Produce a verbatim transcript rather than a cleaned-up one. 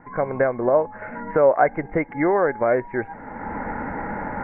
comment down below so I can take your advice, your